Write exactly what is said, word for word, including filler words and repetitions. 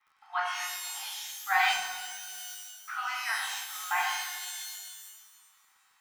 what's your niche, right? Who is your niche?